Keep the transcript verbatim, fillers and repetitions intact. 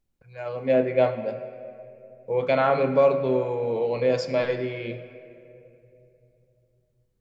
الأغنية دي جامدة. هو كان عامل برضو أغنية اسمها إيه دي،